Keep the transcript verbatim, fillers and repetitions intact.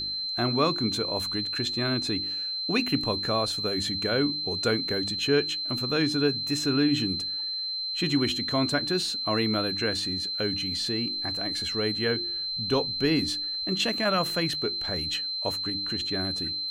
and welcome to Off-Grid Christianity, a weekly podcast for those who go or don't go to church and for those that are disillusioned. Should you wish to contact us, our email address is o g c at access radio dot biz, and check out our Facebook page, Off-Grid Christianity.